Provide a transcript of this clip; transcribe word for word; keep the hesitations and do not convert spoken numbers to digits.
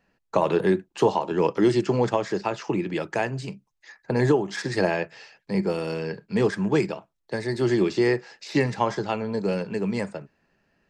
搞的呃做好的肉，尤其中国超市它处理的比较干净，它那肉吃起来那个没有什么味道。但是就是有些西人超市，它的那个那个面粉。